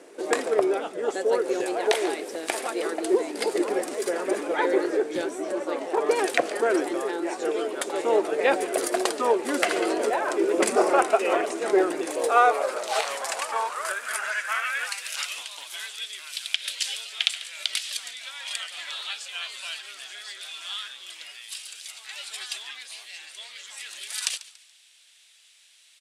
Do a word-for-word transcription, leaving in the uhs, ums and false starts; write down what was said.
That's like the only downside to the R V thing. Iron is just is like ten pounds to so yeah. So here's um,